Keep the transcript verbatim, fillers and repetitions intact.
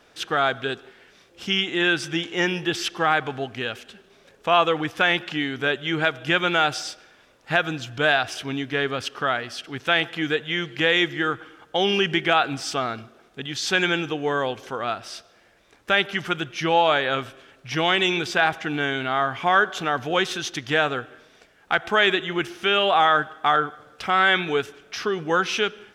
described it. He is the indescribable gift. Father, we thank you that you have given us heaven's best when you gave us Christ. We thank you that you gave your only begotten Son, that you sent him into the world for us. Thank you for the joy of joining this afternoon, our hearts and our voices together. I pray that you would fill our, our time with true worship,